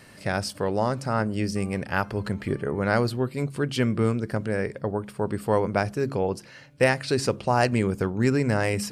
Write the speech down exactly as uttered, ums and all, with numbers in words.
For a long time using an Apple computer. When I was working for Jim Boom, the company I worked for before I went back to the Golds, they actually supplied me with a really nice